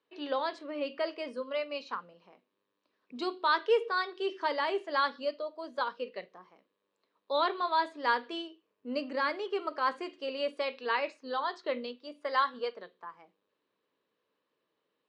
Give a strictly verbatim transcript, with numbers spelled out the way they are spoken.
Launch vehicle के जुमरे में शामिल है, जो पाकिस्तान की खलाई सलाहियतों को जाहिर करता है और मवासिलाती निगरानी के मकासद के लिए सैटेलाइट्स लॉन्च करने की सलाहियत रखता है।